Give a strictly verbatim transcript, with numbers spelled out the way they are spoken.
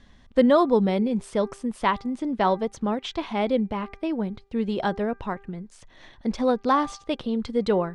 The noblemen in silks and satins and velvets marched ahead, and back they went through the other apartments, until at last they came to the door.